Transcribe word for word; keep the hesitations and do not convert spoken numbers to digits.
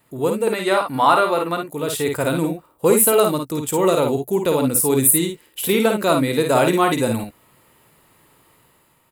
ಒಂದನೆಯ ಮಾರವರ್ಮನ್ ಕುಲಶೇಖರನು ಹೊಯ್ಸಳ ಮತ್ತು ಚೋಳರ ಒಕ್ಕೂಟವನ್ನು ಸೋಲಿಸಿ ಶ್ರೀಲಂಕಾ ಮೇಲೆ ದಾಳಿ ಮಾಡಿದನು.